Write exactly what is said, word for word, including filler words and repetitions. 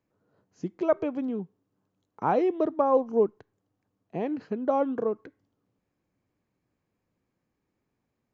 Cyclop Avenue, Eimerbau Road, and Hendon Road.